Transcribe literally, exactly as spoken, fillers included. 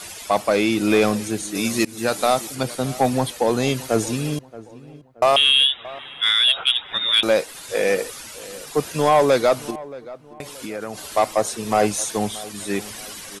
Papa aí, Leão dezesseis, ele já tá começando com algumas polêmicas. É, é, continuar o legado do que era um Papa assim mais, vamos dizer,